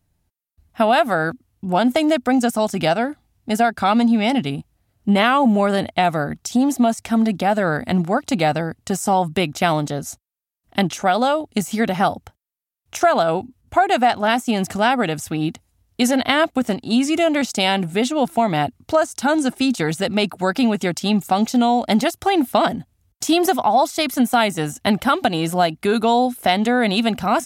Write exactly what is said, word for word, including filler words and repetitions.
However, one thing that brings us all together is our common humanity. Now more than ever, teams must come together and work together to solve big challenges. And Trello is here to help. Trello, part of Atlassian's collaborative suite, is an app with an easy-to-understand visual format plus tons of features that make working with your team functional and just plain fun. Teams of all shapes and sizes and companies like Google, Fender, and even Costco